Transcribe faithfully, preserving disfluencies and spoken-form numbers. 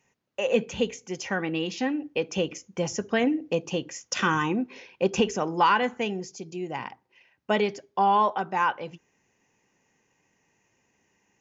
it takes determination, it takes discipline, it takes time, it takes a lot of things to do that. But it's all about if